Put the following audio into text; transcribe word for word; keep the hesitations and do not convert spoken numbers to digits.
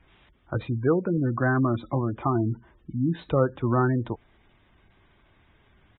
As you build on your grammars over time, you start to run into